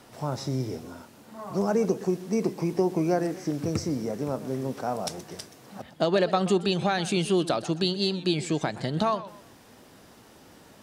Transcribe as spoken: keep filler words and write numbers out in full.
判死刑啊！我啊，你都开，你都开刀开到你神经死去啊！即嘛免讲假话袂惊。而为了帮助病患迅速找出病因并舒缓疼痛。